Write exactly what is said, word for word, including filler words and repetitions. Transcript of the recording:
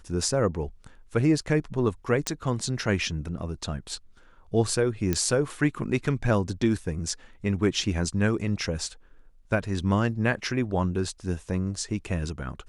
to the cerebral, for he is capable of greater concentration than other types. Also, he is so frequently compelled to do things in which he has no interest, that his mind naturally wanders to the things he cares about.